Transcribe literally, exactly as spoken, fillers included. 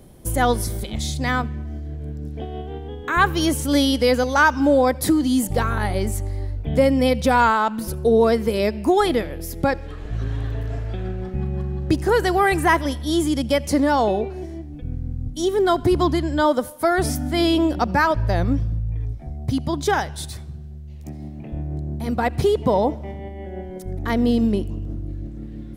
sells fish. Now, obviously, there's a lot more to these guys than their jobs or their goiters. But because they weren't exactly easy to get to know, even though people didn't know the first thing about them, people judged. And by people, I mean me.